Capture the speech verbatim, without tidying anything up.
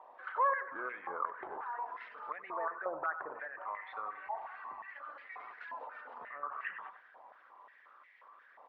Yeah, yeah. Well, anyway, I'm going back to the Bennett home, so... Uh,